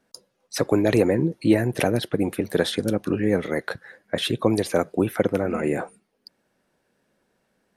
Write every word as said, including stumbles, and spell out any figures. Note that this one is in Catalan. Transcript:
Secundàriament, hi ha entrades per infiltració de la pluja i el reg, així com des de l'aqüífer de l'Anoia.